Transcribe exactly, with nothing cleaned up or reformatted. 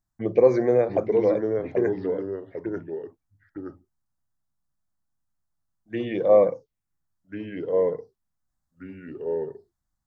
مترازي منها لحد مترازي دلوقتي. منها لحد دلوقتي لحد دلوقتي. ليه اه. ليه اه. ليه اه.